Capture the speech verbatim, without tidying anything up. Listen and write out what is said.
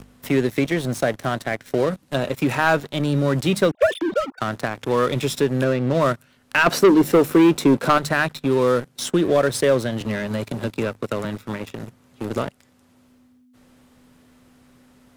a few of the features inside Contact four. Uh, if you have any more detailed questions on Contact or are interested in knowing more, absolutely feel free to contact your Sweetwater sales engineer and they can hook you up with all the information you would like.